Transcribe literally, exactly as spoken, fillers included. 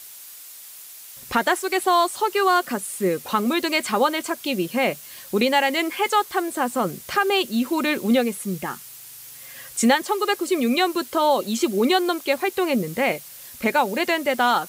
바닷속에서 석유와 가스, 광물 등의 자원을 찾기 위해 우리나라는 해저 탐사선 탐해 이 호를 운영했습니다. 지난 천구백구십육 년부터 이십오 년 넘게 활동했는데 배가 오래된 데다